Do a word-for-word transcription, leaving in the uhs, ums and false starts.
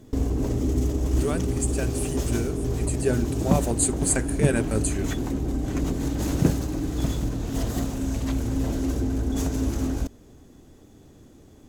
Johann Christian Fiedler étudia le droit avant de se consacrer à la peinture.